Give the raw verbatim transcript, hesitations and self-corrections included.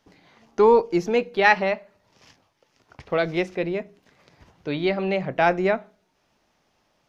तो इसमें क्या है, थोड़ा गेस करिए। तो ये हमने हटा दिया,